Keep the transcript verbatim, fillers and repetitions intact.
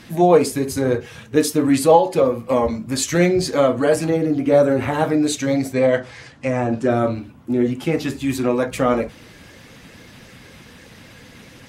voice that's a that's the result of um, the strings uh, resonating together and having the strings there, and um, you know, you can't just use an electronic